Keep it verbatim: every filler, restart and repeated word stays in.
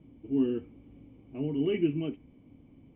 where I want to leave as much